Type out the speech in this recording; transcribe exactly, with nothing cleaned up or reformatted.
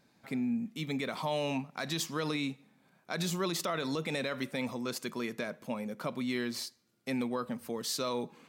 I can even get a home. I just really, I just really started looking at everything holistically at that point, a couple years in the working force. So